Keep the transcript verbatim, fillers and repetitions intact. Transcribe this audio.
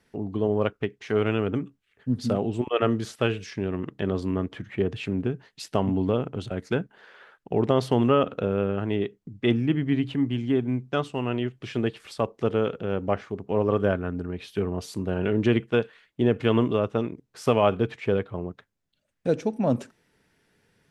Uygulama olarak pek bir şey öğrenemedim. Hı hı. Mesela uzun dönem bir staj düşünüyorum en azından Türkiye'de şimdi, İstanbul'da özellikle. Oradan sonra e, hani belli bir birikim bilgi edindikten sonra hani yurt dışındaki fırsatları e, başvurup oralara değerlendirmek istiyorum aslında. Yani öncelikle yine planım zaten kısa vadede Türkiye'de kalmak. Ya çok mantıklı.